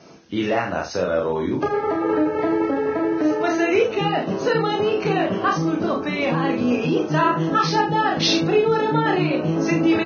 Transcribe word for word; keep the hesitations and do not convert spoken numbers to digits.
Ileana Sărăroiu. Măsărică, sărmănică, ascultă pe Arieița, așadar și prin urmare sentimentul